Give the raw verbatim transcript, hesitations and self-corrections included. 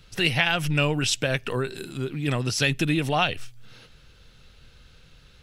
They have no respect or, you know, the sanctity of life.